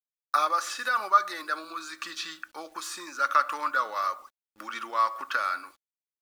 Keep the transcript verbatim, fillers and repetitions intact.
Abasiraamu bagenda mu muzikiti okusinza Katonda waabwe buli Lwakutaano.